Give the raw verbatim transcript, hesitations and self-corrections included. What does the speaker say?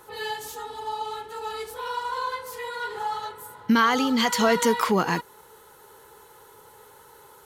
Marlin hat heute Chor.